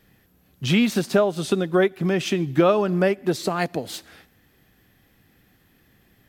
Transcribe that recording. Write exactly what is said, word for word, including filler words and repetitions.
Jesus tells us in the Great Commission, go and make disciples.